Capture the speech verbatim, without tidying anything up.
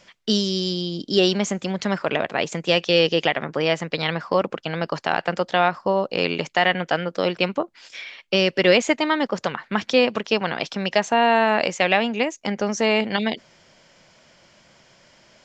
Y, y ahí me sentí mucho mejor, la verdad, y sentía que, que, claro, me podía desempeñar mejor porque no me costaba tanto trabajo el estar anotando todo el tiempo. Eh, pero ese tema me costó más, más que porque, bueno, es que en mi casa eh, se hablaba inglés, entonces no me...